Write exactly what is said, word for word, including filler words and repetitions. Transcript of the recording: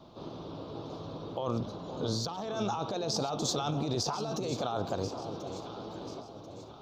और ज़ाहिरन आका अलैहिस्सलातु वस्सलाम की रिसालत का इकरार करे।